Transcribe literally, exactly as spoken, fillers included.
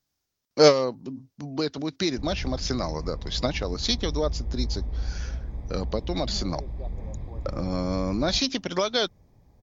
Э, это будет перед матчем Арсенала, да. То есть сначала Сити в двадцать тридцать, потом Арсенал. Э, на Сити предлагают